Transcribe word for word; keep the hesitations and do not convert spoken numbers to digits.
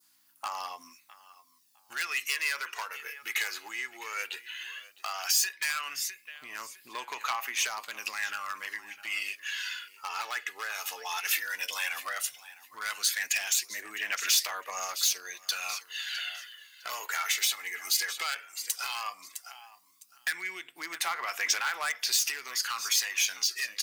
um, really any other part of it, because we would uh, sit down, you know, local coffee shop in Atlanta, or maybe we'd be, uh, I liked Rev a lot if you're in Atlanta. Rev, Rev was fantastic. Maybe we'd end up at a Starbucks or at, uh, oh gosh, there's so many good ones there. But, um, and we would we would talk about things, and I like to steer those conversations into